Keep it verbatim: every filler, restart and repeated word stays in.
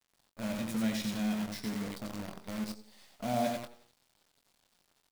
uh, information there. I'm sure you'll tell me that, guys. Uh,